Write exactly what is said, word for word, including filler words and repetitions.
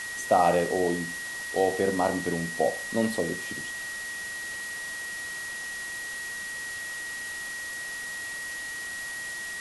stare o, o fermarmi per un po'. Non so se ci